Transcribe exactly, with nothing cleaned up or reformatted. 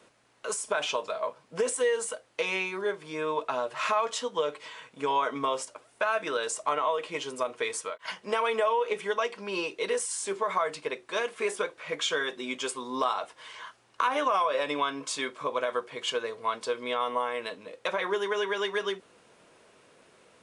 special though. This is a review of how to look your most fabulous on all occasions on Facebook. Now I know if you're like me, it is super hard to get a good Facebook picture that you just love. I allow anyone to put whatever picture they want of me online, and if I really, really, really, really